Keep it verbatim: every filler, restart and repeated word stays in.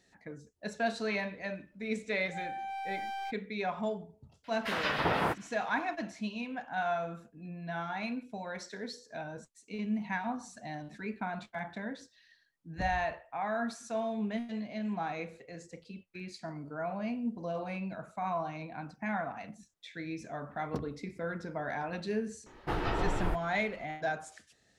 because especially in, in these days, it, it could be a whole plethora. So I have a team of nine foresters uh, in-house and three contractors that our sole mission in life is to keep trees from growing, blowing, or falling onto power lines. Trees are probably two thirds of our outages system-wide, and that's